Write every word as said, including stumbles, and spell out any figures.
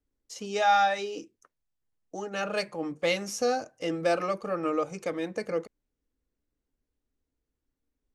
si hay una recompensa en verlo cronológicamente, creo que